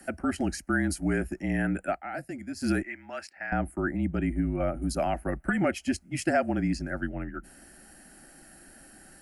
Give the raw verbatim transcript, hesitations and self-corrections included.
had personal experience with, and I think this is a, a must-have for anybody who uh, who's off-road. Pretty much just you should have one of these in every one of your